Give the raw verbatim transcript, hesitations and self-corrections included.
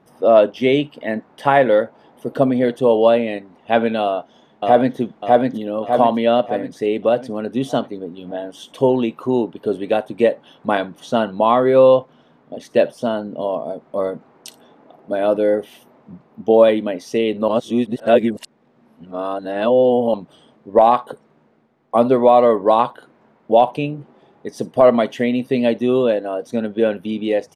uh, Jake and Tyler for coming here to Hawaii and having a uh, having to uh, having you know having, call me up and say, hey, Butts, you want to do something with you, man? It's totally cool because we got to get my son Mario, my stepson, or or my other boy, you might say, no, rock, underwater rock walking. It's a part of my training thing I do, and uh, it's going to be on V B S